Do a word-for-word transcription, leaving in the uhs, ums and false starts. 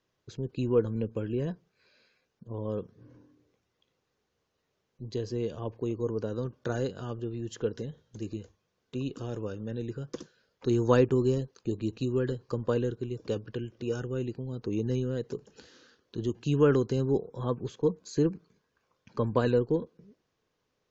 उसमें कीवर्ड हमने पढ़ लिया है। और जैसे आपको एक और बताता हूँ, ट्राई आप जब यूज करते हैं, देखिए टी आर वाई मैंने लिखा तो ये वाइट हो गया है क्योंकि ये कीवर्ड है। कंपाइलर के लिए कैपिटल टी आर वाई लिखूंगा तो ये नहीं हुआ है। तो तो जो कीवर्ड होते हैं वो आप उसको सिर्फ कंपाइलर को